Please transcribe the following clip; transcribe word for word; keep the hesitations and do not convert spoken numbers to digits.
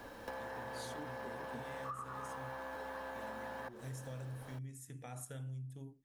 Aquele super criança, né? Só- e aí, o- a história do filme se passa muito